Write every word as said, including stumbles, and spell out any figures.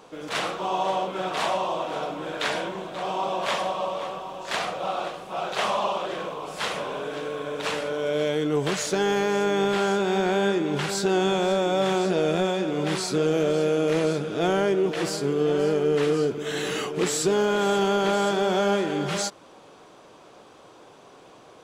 حسین حسین حسین حسین حسین